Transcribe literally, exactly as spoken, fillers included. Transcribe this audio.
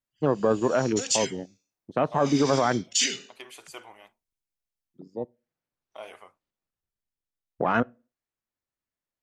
بزور اهلي واصحابي يعني، وساعات صحابي اه. بيجوا يباتوا عندي. اكيد مش هتسيبهم يعني. بالظبط. ايوه فاهم. وعن